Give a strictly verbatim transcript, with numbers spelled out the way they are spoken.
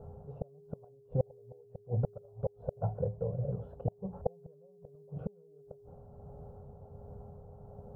e si è messo malissimo come voce appunto per la tosse, il raffreddore e lo schifo. Ovviamente non cucino io,